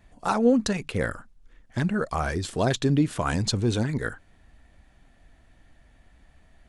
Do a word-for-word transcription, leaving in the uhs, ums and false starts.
I won't take care." And her eyes flashed in defiance of his anger.